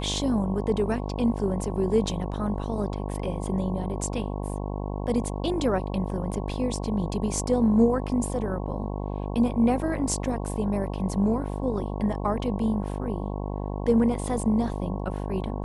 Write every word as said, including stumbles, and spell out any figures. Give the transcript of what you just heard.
shown what the direct influence of religion upon politics is in the United States, but its indirect influence appears to me to be still more considerable, and it never instructs the Americans more fully in the art of being free than when it says nothing of freedom.